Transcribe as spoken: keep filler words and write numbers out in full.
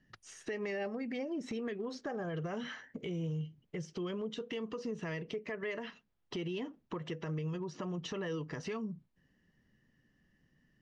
Se me da muy bien y sí, me gusta, la verdad. Eh, estuve mucho tiempo sin saber qué carrera quería, porque también me gusta mucho la educación.